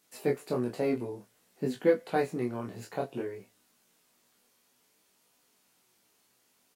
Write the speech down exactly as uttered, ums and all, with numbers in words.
fixed on the table, his grip tightening on his cutlery.